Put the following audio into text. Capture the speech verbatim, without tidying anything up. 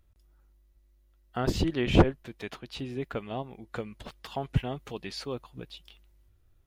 Ainsi l'échelle peut être utilisée comme arme ou comme tremplin pour des sauts acrobatiques.